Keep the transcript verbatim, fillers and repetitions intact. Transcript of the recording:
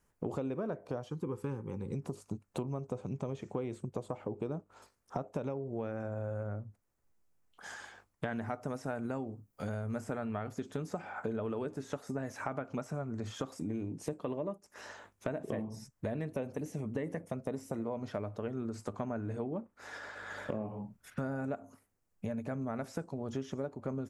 وخلي بالك عشان تبقى فاهم، يعني انت طول ما انت انت ماشي كويس وانت صح وكده، حتى لو آه، يعني حتى مثلا لو آه، مثلا ما عرفتش تنصح، لو لقيت الشخص ده هيسحبك مثلا للشخص للسكه الغلط، فلا اه. فاكس، لان انت انت لسه في بدايتك، فانت لسه اللي هو مش على طريق الاستقامه اللي هو. اه. فلا، يعني كمل مع نفسك وما تشغلش بالك وكمل